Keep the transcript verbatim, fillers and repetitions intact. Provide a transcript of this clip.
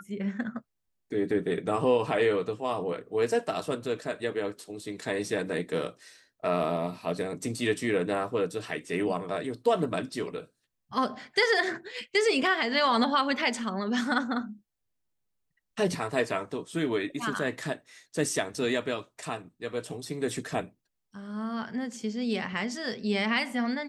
解。对对对，然后还有的话，我我也在打算着看要不要重新看一下那个呃，好像《进击的巨人》啊，或者是《海贼王》啊，因为断了蛮久的。哦，但是但是你看《海贼王》的话会太长了吧？太长太长都，所以我一直在看，在想着要不要看，要不要重新的去看。啊，那其实也还是也还行。那